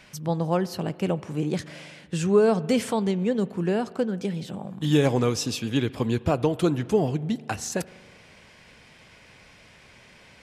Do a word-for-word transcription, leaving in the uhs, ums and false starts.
Banderole sur laquelle on pouvait lire « Joueurs, défendez mieux nos couleurs que nos dirigeants ». Hier, on a aussi suivi les premiers pas d'Antoine Dupont en rugby à sept.